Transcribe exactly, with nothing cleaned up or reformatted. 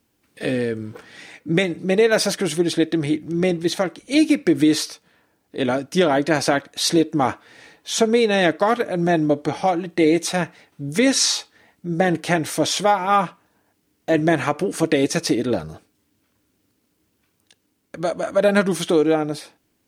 Øhm, men, men ellers så skal du selvfølgelig slette dem helt. Men hvis folk ikke bevidst eller direkte har sagt, slet mig, så mener jeg godt, at man må beholde data, hvis man kan forsvare, at man har brug for data til et eller andet. Hvordan har du forstået det, Anders?